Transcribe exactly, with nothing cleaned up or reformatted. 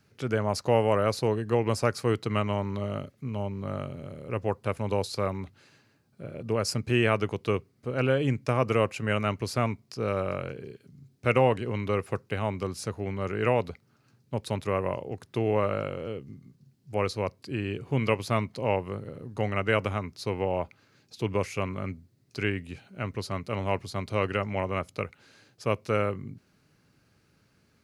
det man ska vara. Jag såg Goldman Sachs var ute med någon, någon rapport här för några dagar sedan då S and P hade gått upp eller inte hade rört sig mer än en procent per dag under fyrtio handelssessioner i rad. Något sånt tror jag var. Och då var det så att i hundra procent av gångerna det hade hänt så var stod börsen en dryg en procent, en och en halv procent högre månaden efter. Så att